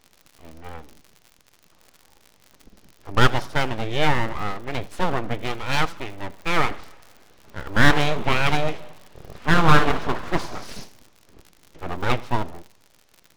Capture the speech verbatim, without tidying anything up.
Amen. The Bible said to you, uh, many children begin asking their parents, uh, Mommy, Daddy, how long until Christmas? For my children,